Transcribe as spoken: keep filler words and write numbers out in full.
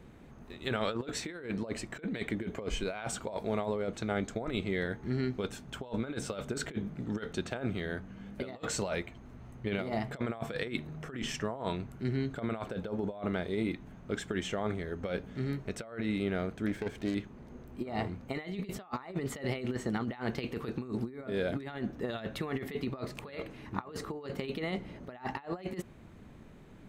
you know, it looks here it like it could make a good push. The ask went all the way up to nine twenty here mm-hmm. with twelve minutes left. This could rip to ten here. It yeah. looks like, you know, yeah. coming off at eight, pretty strong. Mm-hmm. Coming off that double bottom at eight, looks pretty strong here. But mm-hmm. it's already, you know, three fifty. Yeah, um, and as you can tell, I even said, "Hey, listen, I'm down to take the quick move." We were yeah. we on uh, two hundred fifty bucks quick. I was cool with taking it, but I, I like this.